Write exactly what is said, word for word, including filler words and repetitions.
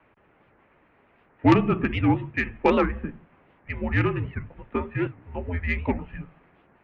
Fueron detenidos en Pala Ese y murieron en circunstancias no muy bien conocidas.